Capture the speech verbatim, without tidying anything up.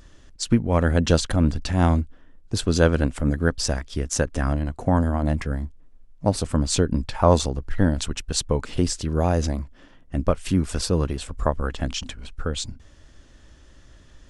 Sweetwater had just come to town. This was evident from the gripsack he had set down in a corner on entering, also from a certain tousled appearance which bespoke hasty rising and but few facilities for proper attention to his person.